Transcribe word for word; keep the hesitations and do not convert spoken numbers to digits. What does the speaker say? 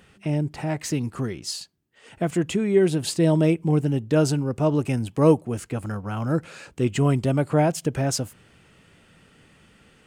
and tax increase. After two years of stalemate, more than a dozen Republicans broke with Governor Rauner. They joined Democrats to pass a